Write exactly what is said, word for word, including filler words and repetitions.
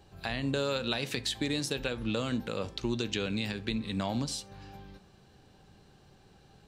And uh, life experience that I've learned uh, through the journey have been enormous.